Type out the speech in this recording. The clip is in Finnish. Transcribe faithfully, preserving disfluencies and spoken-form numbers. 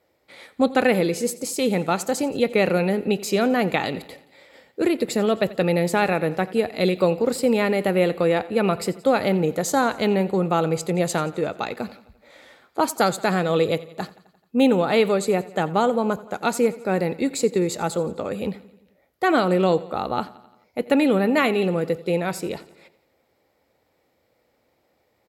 Mutta rehellisesti siihen vastasin ja kerroin, miksi on näin käynyt. Yrityksen lopettaminen sairauden takia eli konkurssin jääneitä velkoja ja maksettua en niitä saa ennen kuin valmistun ja saan työpaikan. Vastaus tähän oli, että minua ei voisi jättää valvomatta asiakkaiden yksityisasuntoihin. Tämä oli loukkaavaa, että minulle näin ilmoitettiin asia.